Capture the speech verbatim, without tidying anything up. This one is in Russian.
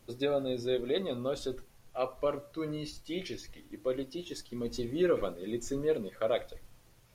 Сделанные заявления носят оппортунистический и политически мотивированный лицемерный характер.